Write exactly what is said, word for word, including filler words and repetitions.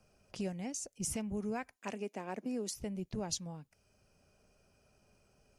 Dagokionez, izenburuak argi eta garbi uzten ditu asmoak.